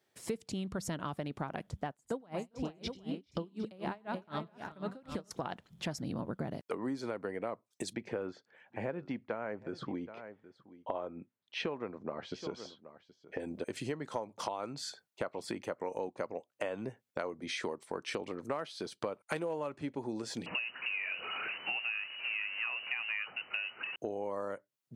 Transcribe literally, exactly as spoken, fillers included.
fifteen percent off any product. That's the way, T H E O U A I dot com, promo code Heal Squad. Trust me, you won't regret it. The reason I bring it up is because I had a deep dive this week on children of narcissists. And if you hear me call them cons, capital C, capital O, capital N, that would be short for children of narcissists. But I know a lot of people who listen to or